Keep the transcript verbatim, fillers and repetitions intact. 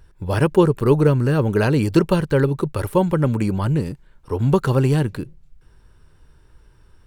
வரப்போற புரோகிராம்ல அவங்களால எதிர்பார்த்த அளவுக்கு பெர்ஃபார்ம் பண்ண முடியுமான்னு ரொம்ப கவலையா இருக்கு.